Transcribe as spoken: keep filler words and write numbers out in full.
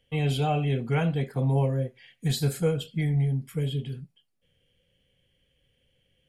Azali of Grande Comore is the first union president.